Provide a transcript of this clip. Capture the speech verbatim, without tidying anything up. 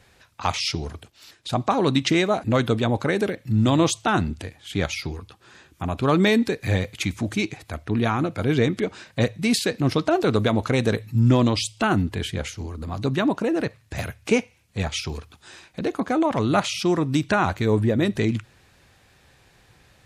Assurdo. San Paolo diceva: noi dobbiamo credere nonostante sia assurdo. Ma naturalmente eh, ci fu chi, Tertulliano per esempio, eh, disse non soltanto che dobbiamo credere nonostante sia assurdo, ma dobbiamo credere perché è assurdo. Ed ecco che allora l'assurdità, che ovviamente è il